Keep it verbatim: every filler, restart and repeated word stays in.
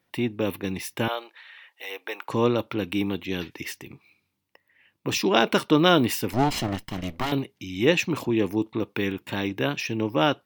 עתיד באפגניסטן בין כל הפלגים הג'יהאדיסטיים. בשורה התחתונה אני סבור שלטליבן יש מחויבות כלפי אל-קאעידה שנובעת